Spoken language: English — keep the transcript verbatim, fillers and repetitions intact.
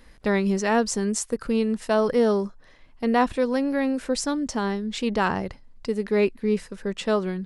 During his absence the queen fell ill, and after lingering for some time she died, to the great grief of her children.